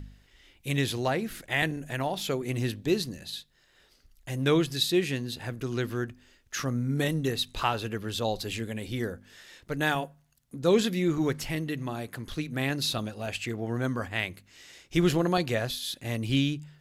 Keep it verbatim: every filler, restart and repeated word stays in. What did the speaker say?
in his life and, and also in his business. And those decisions have delivered tremendous positive results, as you're going to hear. But now, those of you who attended my Complete Man Summit last year will remember Hank. He was one of my guests, and he